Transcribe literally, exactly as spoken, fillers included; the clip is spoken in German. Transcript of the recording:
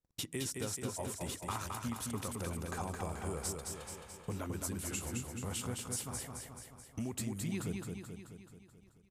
ist, dass du auf dich Acht gibst und auf deinen Körper hörst. Und damit sind wir schon bei Schritt zwei. Motivierend.